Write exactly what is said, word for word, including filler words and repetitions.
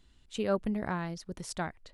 She opened her eyes with a start.